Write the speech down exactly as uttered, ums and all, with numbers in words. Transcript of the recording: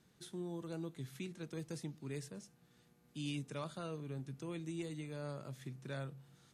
Es un órgano que filtra todas estas impurezas y trabaja durante todo el día, llega a filtrar